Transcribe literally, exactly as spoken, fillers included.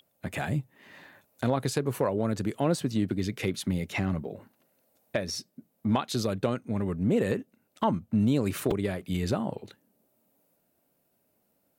okay? And like I said before, I wanted to be honest with you because it keeps me accountable. As much as I don't want to admit it, I'm nearly forty-eight years old.